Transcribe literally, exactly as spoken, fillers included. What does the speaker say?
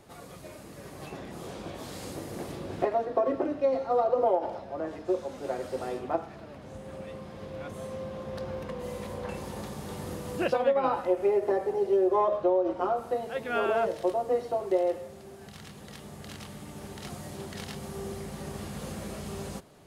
そしてトリプル K アワードも同じく贈られてまいります。それでは エフエスひゃくにじゅうご 上位さん選手のフォトセッションです。